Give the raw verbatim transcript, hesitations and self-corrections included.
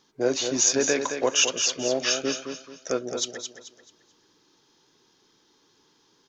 Melchizedek watched a small ship that was